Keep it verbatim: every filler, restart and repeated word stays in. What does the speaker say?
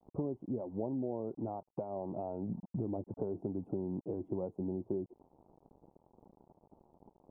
pretty much, yeah, one more knockdown on the my comparison between Air two S and Mini Freak.